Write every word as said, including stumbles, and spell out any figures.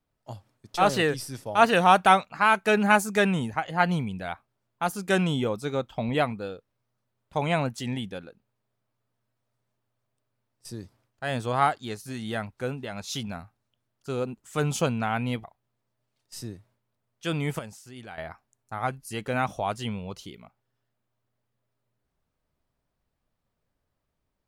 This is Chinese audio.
哦，而且而且他当他跟他是跟你他他匿名的啦，他是跟你有这个同样的同样的经历的人，是他也说他也是一样，跟两性啊这个分寸拿捏好，是就女粉丝一来啊，然后他直接跟他滑进摩铁嘛。